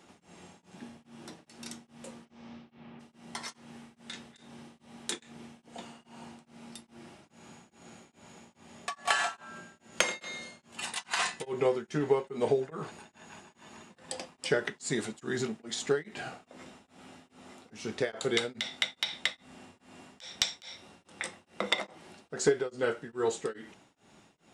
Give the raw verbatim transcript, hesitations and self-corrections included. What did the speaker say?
Load another tube up in the holder. Check it, see if it's reasonably straight. I should tap it in. Like I said, it doesn't have to be real straight.